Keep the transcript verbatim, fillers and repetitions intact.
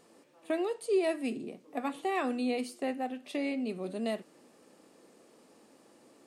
Rhyngot ti a fi, efallai awn ni eistedd ar y trên i fod yn erbyn.